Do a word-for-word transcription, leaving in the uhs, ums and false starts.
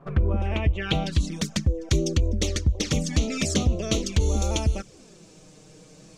I just you. If you need somebody, what?